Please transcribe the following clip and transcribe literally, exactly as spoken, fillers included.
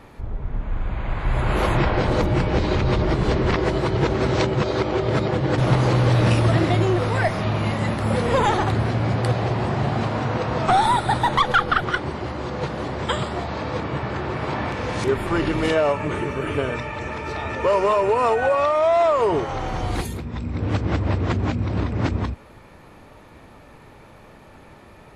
You're freaking me out, my friend. Whoa, whoa, whoa, whoa!